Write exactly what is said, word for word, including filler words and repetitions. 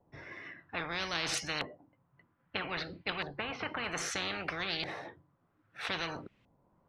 I realized that it was it was basically the same grief for the